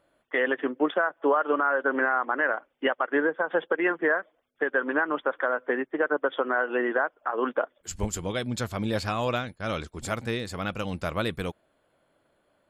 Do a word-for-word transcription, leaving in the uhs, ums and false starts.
que les impulsa a actuar de una determinada manera. Y a partir de esas experiencias se determinan nuestras características de personalidad adultas. Supongo, supongo que hay muchas familias ahora, claro, al escucharte se van a preguntar, vale, pero